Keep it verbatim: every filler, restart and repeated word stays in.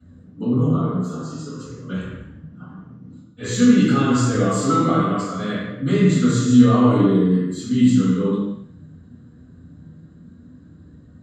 僕の方がよく察知してましたけどね。守備に関してはすごくありましたね。ベンチの指示を仰いで守備位置の移動